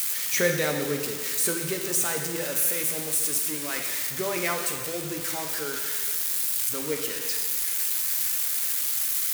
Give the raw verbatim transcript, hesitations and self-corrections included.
Tread down the wicked. So we get this idea of faith almost as being like going out to boldly conquer the wicked.